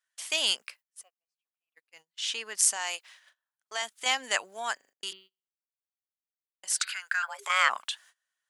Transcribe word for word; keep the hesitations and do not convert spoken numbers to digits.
think, said Mister Peterkin, she would say, let them that want the best can go without.